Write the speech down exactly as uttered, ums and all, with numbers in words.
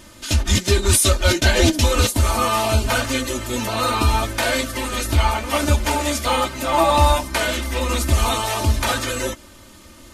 Die willen ze uit. Eind voor de straat, maak je doeken maar. Eind voor de straat, maar de politie staat nog. Eind voor de straat, maak je doeken.